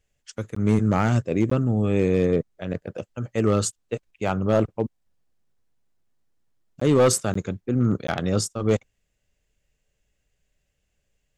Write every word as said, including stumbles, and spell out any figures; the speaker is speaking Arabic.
مش فاكر مين معاها تقريبا، ويعني كانت افلام حلوه يا اسطى، بتحكي عن بقى الحب. ايوه يا اسطى، يعني كان فيلم يعني يا اسطى بيحكي.